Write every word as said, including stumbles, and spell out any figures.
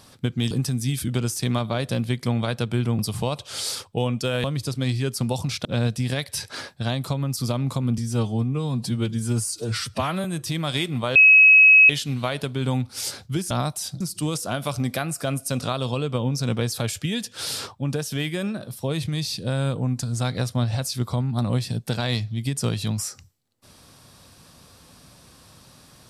mit mir intensiv über das Thema Weiterentwicklung, Weiterbildung und so fort. Und äh, ich freue mich, dass wir hier zum Wochenstart äh, direkt reinkommen, zusammenkommen in dieser Runde und über dieses äh, spannende Thema reden, weil Weiterbildung, Wissensdurst einfach eine ganz, ganz zentrale Rolle bei uns in der Base fünf spielt. Und deswegen freue ich mich äh, und sage erstmal herzlich willkommen an euch drei. Wie geht's euch, Jungs?